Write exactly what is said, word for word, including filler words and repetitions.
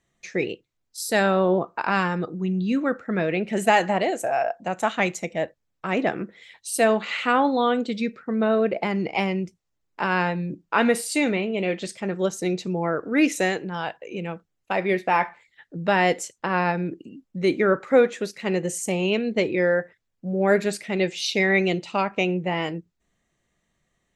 treat. So um, when you were promoting, because that that is a that's a high ticket item. So how long did you promote? And and um, I'm assuming, you know, just kind of listening to more recent, not, you know, five years back, but um, that your approach was kind of the same, that you're more just kind of sharing and talking than